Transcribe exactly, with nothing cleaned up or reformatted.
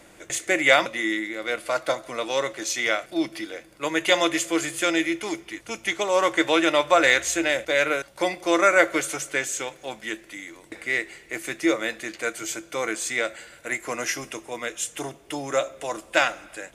Speriamo di aver fatto anche un lavoro che sia utile. Lo mettiamo a disposizione di tutti, tutti coloro che vogliono avvalersene per concorrere a questo stesso obiettivo, che effettivamente il terzo settore sia riconosciuto come struttura portante.